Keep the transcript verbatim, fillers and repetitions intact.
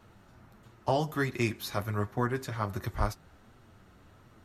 All great apes have been reported to have the capacity